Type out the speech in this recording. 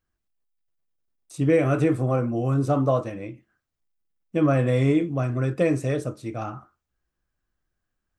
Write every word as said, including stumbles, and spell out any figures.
賜俾人嘅天父，我哋滿心多謝你，因為你為我哋釘死喺十字架，